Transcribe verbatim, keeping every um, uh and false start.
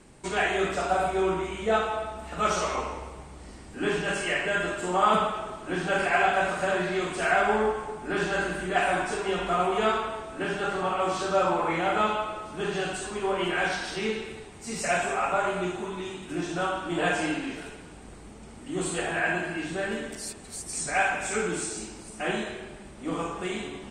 الاجتماعية والثقافية والبيئية إحدى عشر عضو، لجنة إعداد التراب، لجنة العلاقات الخارجية والتعاون، لجنة الفلاحة والتنمية القروية، لجنة المرأة والشباب والرياضة، لجنة التكوين وإنعاش التشغيل، تسعة أعضاء لكل لجنة من هذه اللجنة، ليصبح العدد الإجمالي تسعة وستين، أي يغطي